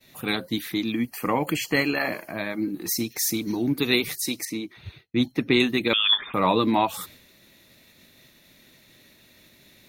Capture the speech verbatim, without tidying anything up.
relativ viele Leute Fragen stellen, ähm, sei es im Unterricht, sei es in Weiterbildungen, vor allem macht